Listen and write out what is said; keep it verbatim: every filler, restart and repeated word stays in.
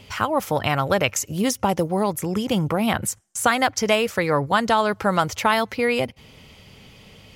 powerful analytics used by the world's leading brands. Sign up today for your one dollar per month trial period